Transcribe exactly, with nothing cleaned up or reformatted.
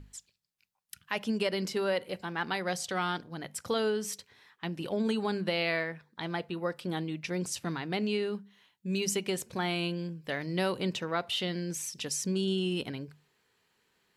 I can get into it if I'm at my restaurant when it's closed. I'm the only one there. I might be working on new drinks for my menu. Music is playing. There are no interruptions, just me and